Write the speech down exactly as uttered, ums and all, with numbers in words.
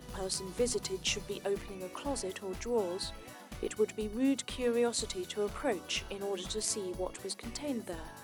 The person visited should be opening a closet or drawers. It would be rude curiosity to approach in order to see what was contained there.